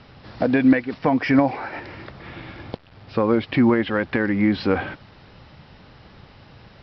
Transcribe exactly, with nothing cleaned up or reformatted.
I did make it functional. So there's two ways right there to use the